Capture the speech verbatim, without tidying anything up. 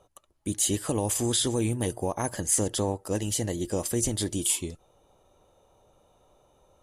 比奇克罗夫是位于美国阿肯色州格林县的一个非建制地区。